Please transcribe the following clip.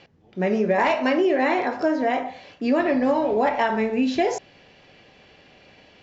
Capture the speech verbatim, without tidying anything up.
Money, right? Money, right? Of course, right? You want to know what are my wishes?